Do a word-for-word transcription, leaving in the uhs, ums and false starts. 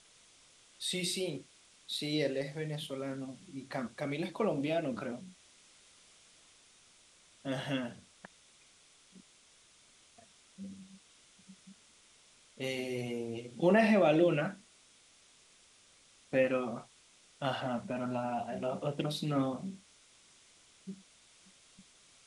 Sí, sí, sí, él es venezolano y Cam- Camilo es colombiano, creo. Ajá. Eh, una es Eva Luna, pero, ajá, pero la, los otros no.